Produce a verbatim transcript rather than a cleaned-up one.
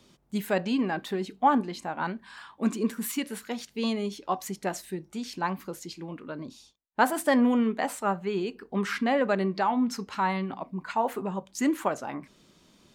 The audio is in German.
Die verdienen natürlich ordentlich daran und die interessiert es recht wenig, ob sich das für dich langfristig lohnt oder nicht. Was ist denn nun ein besserer Weg, um schnell über den Daumen zu peilen, ob ein Kauf überhaupt sinnvoll sein kann?